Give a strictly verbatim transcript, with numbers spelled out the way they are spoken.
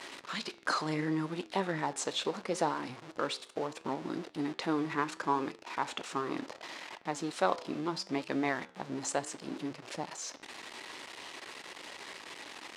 I declare nobody ever had such luck as I, burst forth Roland, in a tone half comic, half defiant, as he felt he must make a merit of necessity and confess.